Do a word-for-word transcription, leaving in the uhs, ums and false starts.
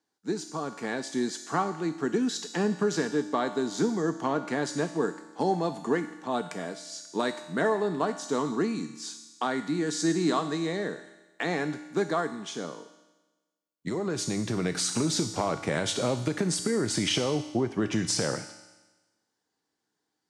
This podcast is proudly produced and presented by the Zoomer Podcast Network, home of great podcasts like Marilyn Lightstone Reads, Idea City on the Air, and The Garden Show. You're listening to an exclusive podcast of The Conspiracy Show with Richard Syrett.